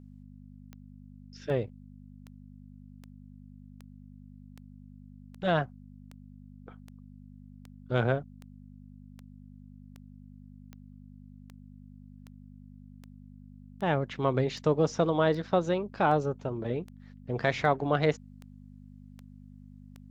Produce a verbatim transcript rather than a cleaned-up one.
Sim. Ah, aham. É, ultimamente estou gostando mais de fazer em casa também. Tem que achar alguma receita.